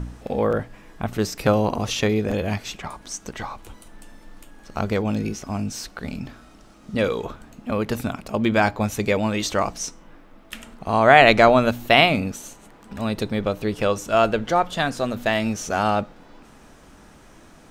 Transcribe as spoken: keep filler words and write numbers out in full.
or after this kill, I'll show you that it actually drops the drop. So I'll get one of these on screen. No, no it does not. I'll be back once I get one of these drops. Alright, I got one of the fangs. It only took me about three kills. Uh, the drop chance on the fangs, uh,